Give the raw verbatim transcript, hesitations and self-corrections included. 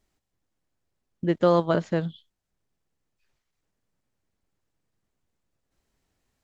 de todo para hacer.